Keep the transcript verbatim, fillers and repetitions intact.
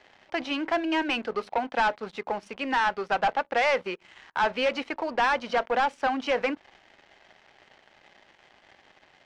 de encaminhamento dos contratos de consignados à data prévia, havia dificuldade de apuração de eventos